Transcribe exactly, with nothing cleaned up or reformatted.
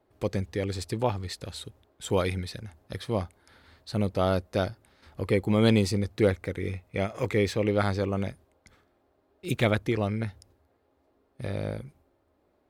potentiaalisesti vahvistaa su, sua ihmisenä, eikö vaan? Sanotaan, että okei, okay, kun mä menin sinne työkkäriin ja okei, okay, se oli vähän sellainen ikävä tilanne,